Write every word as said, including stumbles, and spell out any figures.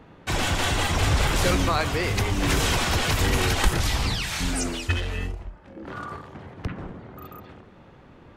Don't mind me.